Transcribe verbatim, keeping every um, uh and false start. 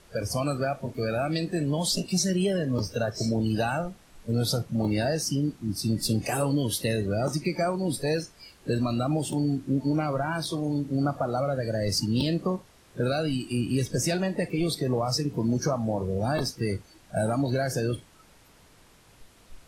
personas, ¿verdad? Porque verdaderamente no sé qué sería de nuestra comunidad, de nuestras comunidades sin, sin, sin cada uno de ustedes, ¿verdad? Así que cada uno de ustedes les mandamos un, un, un abrazo, un, una palabra de agradecimiento, ¿verdad? Y, y, y especialmente aquellos que lo hacen con mucho amor, ¿verdad? Este, damos gracias a Dios